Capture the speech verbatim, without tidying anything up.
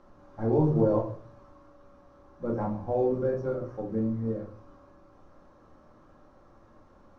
I work well, but I'm whole better for being here.